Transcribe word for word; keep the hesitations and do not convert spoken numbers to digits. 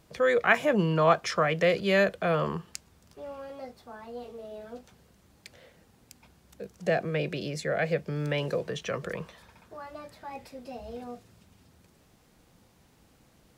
through. I have not tried that yet. Um, you want to try it now? That may be easier. I have mangled this jump ring. Want to try today? Or...